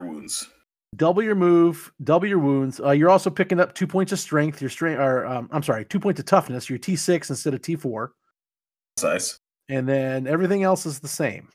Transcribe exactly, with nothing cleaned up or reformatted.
wounds. Double your move, double your wounds. Uh, you're also picking up two points of strength. Your strength, or um, I'm sorry, two points of toughness. You're T six instead of T four. Nice. And then everything else is the same.